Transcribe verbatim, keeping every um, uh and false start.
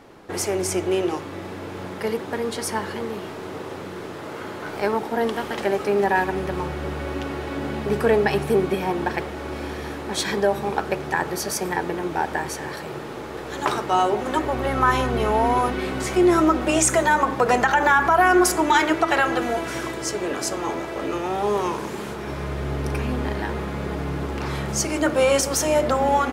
Kasi ni Sydney, no? Galit pa rin siya sa akin, eh. Ewan ko rin bakit ganito yung nararamdaman ko. Hindi ko rin maintindihan bakit masyado akong apektado sa sinabi ng bata sa akin. Ano ka ba? Huwag mo nang problemahin yun. Sige na, mag-base ka na, magpaganda ka na para mas gumaan yung pakiramdam mo. Sige na, sumama ko, no? Kayo na lang. Sige na, bes. Masaya doon.